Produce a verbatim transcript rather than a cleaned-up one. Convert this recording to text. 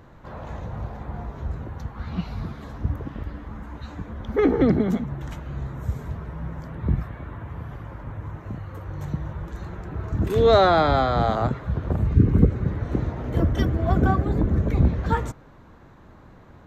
우와.